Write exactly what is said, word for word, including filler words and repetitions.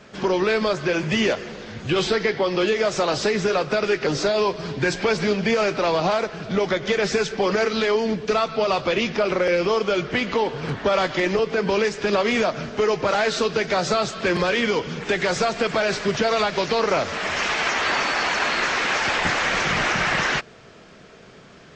Problemas del día. Yo sé que cuando llegas a las seis de la tarde cansado, después de un día de trabajar, lo que quieres es ponerle un trapo a la perica alrededor del pico para que no te moleste la vida. Pero para eso te casaste, marido. Te casaste para escuchar a la cotorra.